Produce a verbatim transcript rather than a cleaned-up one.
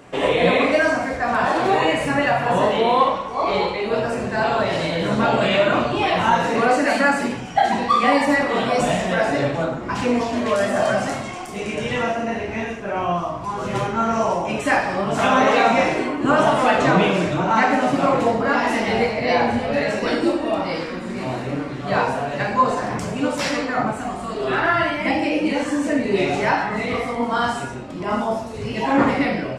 ¿Pero por qué nos afecta más? ¿Ustedes saben la frase de el Perú está sentado en los magos de oro? ¿Conocen la frase? ¿Y alguien sabe por qué es esa frase? ¿A qué motivo de esa frase? De que tiene bastante riquezas, pero no lo... Exacto, no lo aprovechamos. No los aprovechamos. Ya que nosotros compramos en el descuento. Ya, la cosa, aquí nos afecta más a nosotros. Ya que gracias a esa evidencia, nosotros somos más, digamos, les pongo un ejemplo.